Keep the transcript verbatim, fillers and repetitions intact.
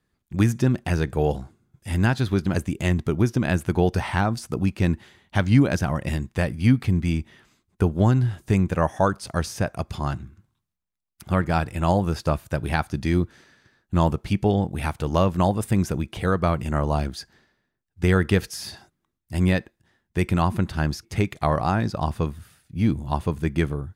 wisdom as a goal. And not just wisdom as the end, but wisdom as the goal to have so that we can have you as our end, that you can be the one thing that our hearts are set upon. Lord God, in all the stuff that we have to do, and all the people we have to love, and all the things that we care about in our lives, they are gifts. And yet they can oftentimes take our eyes off of you, off of the giver.